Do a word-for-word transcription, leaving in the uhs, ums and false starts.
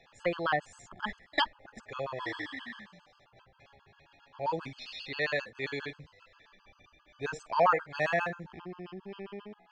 say less. Let's go. Holy shit, dude. This art, man.